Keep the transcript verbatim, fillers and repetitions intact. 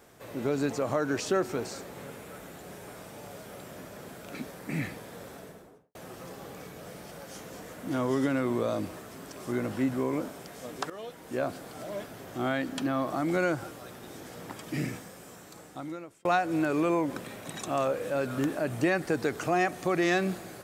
because it's a harder surface. Now we're going to um, we're going to bead roll it. Uh, bead roll it? Yeah. All right. All right. Now I'm going to I'm going to flatten a little uh, a, a dent that the clamp put in